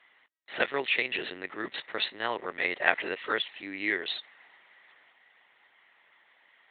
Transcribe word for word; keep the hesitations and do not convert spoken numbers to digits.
Several changes in the group's personnel were made after the first few years.